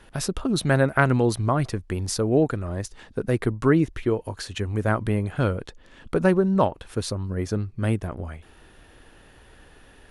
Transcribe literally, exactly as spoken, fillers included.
I suppose men and animals might have been so organised that they could breathe pure oxygen without being hurt, but they were not, for some reason, made that way.